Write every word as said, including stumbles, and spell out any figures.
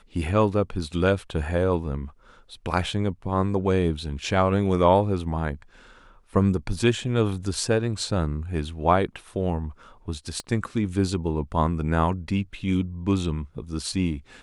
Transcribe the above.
He held up his left to hail them, splashing upon the waves and shouting with all his might. From the position of the setting sun, his white form was distinctly visible upon the now deep-hued bosom of the sea,